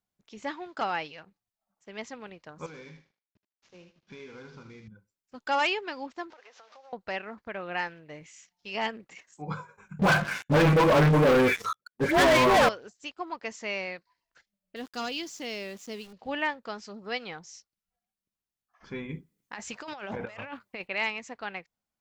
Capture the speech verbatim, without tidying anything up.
Quizás un caballo. Se me hacen bonitos. Ok, Sí. sí, los gallos son lindos. Los caballos me gustan porque son como perros, pero grandes, gigantes. Hay un poco, hay un poco de eso. Es No, de como, hecho, sí como que se... Los caballos se, se vinculan con sus dueños. sí, Así como los pero perros que crean esa conexión.